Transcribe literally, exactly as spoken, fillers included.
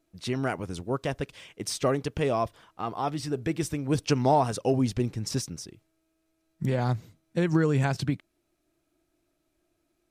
gym rat with his work ethic. It's starting to pay off. Um, obviously, the biggest thing with Jamal has always been consistency. Yeah, it really has to be